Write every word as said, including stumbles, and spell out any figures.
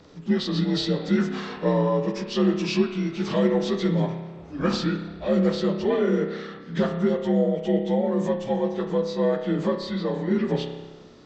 Ces initiatives euh, de toutes celles et tous ceux qui, qui travaillent dans le septième art. Merci. Allez, merci à toi et gardez à ton, ton temps le vingt-trois, vingt-quatre, vingt-cinq et vingt-six avril.